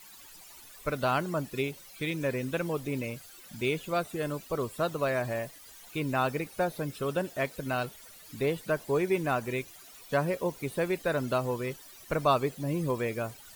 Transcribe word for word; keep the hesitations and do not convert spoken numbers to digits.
ਪ੍ਰਧਾਨ ਮੰਤਰੀ ਸ਼੍ਰੀ ਨਰਿੰਦਰ ਮੋਦੀ ਨੇ ਦੇਸ਼ ਵਾਸੀਆਂ ਨੂੰ ਭਰੋਸਾ ਦਿਵਾਇਆ ਹੈ ਕਿ ਨਾਗਰਿਕਤਾ ਸੰਸ਼ੋਧਨ ਐਕਟ ਨਾਲ ਦੇਸ਼ ਦਾ ਕੋਈ ਵੀ ਨਾਗਰਿਕ, ਚਾਹੇ ਉਹ ਕਿਸੇ ਵੀ ਧਰਮ ਦਾ ਹੋਵੇ, ਪ੍ਰਭਾਵਿਤ ਨਹੀਂ ਹੋਵੇਗਾ।